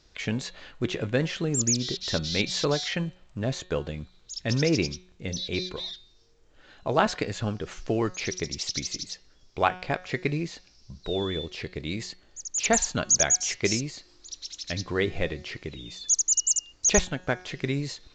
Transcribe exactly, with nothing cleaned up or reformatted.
actions which eventually lead to mate selection, nest building, and mating in April. Alaska is home to four chickadee species: black-capped chickadees, boreal chickadees, chestnut-backed chickadees, and gray-headed chickadees. Chestnut-backed chickadees